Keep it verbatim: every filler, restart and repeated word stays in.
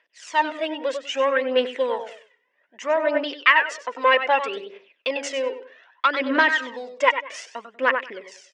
Something was drawing me forth, drawing me out of my body into unimaginable depths of blackness.